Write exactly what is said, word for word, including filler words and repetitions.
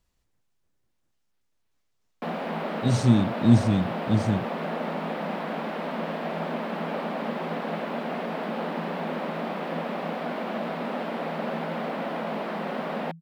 Mhm, mhm, mhm.